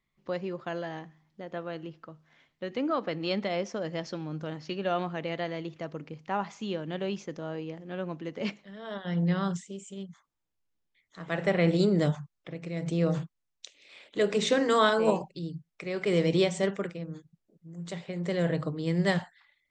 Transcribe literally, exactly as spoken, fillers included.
Puedes dibujar la, la tapa del disco. Lo tengo pendiente a eso desde hace un montón, así que lo vamos a agregar a la lista porque está vacío, no lo hice todavía, no lo completé. Ay, no, sí, sí. Aparte, re lindo, recreativo. Lo que yo no hago, Sí. y creo que debería hacer porque m- mucha gente lo recomienda,